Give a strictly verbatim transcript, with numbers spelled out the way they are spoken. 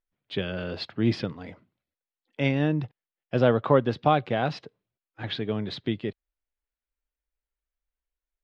just recently. And as I record this podcast, I'm actually going to speak it